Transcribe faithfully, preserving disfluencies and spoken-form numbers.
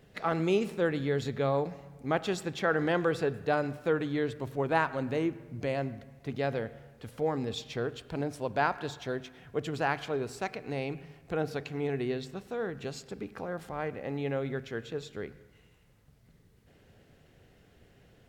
on me thirty years ago, much as the charter members had done thirty years before that when they band together to form this church, Peninsula Baptist Church, which was actually the second name. Peninsula Community is the third, just to be clarified, and you know your church history.